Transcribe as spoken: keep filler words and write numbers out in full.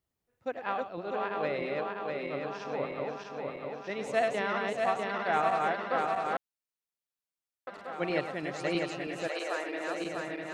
put out a little wave, wave, shore. Then he sat down, I tossed him out. When he had finished, he had finished.